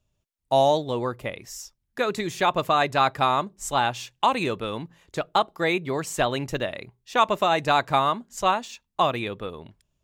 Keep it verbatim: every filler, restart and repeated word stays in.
all lowercase. Go to shopify.com slash audioboom to upgrade your selling today. Shopify.com slash audioboom.